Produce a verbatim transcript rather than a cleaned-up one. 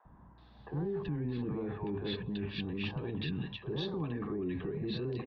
There is a reason for technician intelligence, but everyone agrees that